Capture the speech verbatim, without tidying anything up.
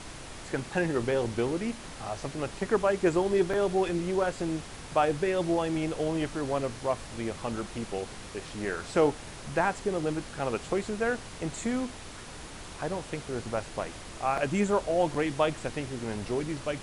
It's going to depend on your availability. Uh, something like KickerBike is only available in the U S, and by available I mean only if you're one of roughly one hundred people this year. So that's going to limit kind of the choices there. And two, I don't think they're the best bike. Uh, these are all great bikes. I think you're going to enjoy these bikes